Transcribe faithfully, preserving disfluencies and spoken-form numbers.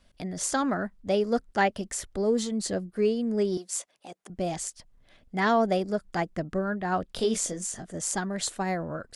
In the summer, they looked like explosions of green leaves at the best. Now they looked like the burned-out cases of the summer's fireworks.